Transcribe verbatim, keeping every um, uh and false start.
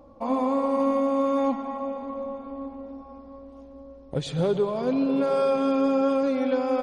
أشهد أن لا إله